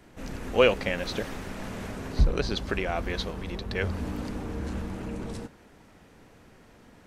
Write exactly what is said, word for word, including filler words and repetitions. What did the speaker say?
oil canister. So this is pretty obvious what we need to do.